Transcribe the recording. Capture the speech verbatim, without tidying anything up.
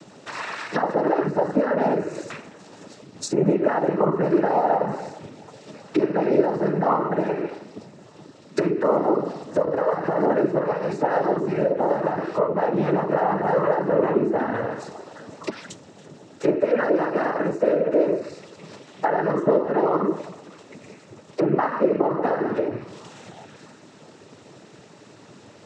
significativo de la bienvenidos en nombre de todos los trabajadores organizados y de todas las compañeras trabajadoras organizadas que tengan acá presentes. Para nosotros es más importante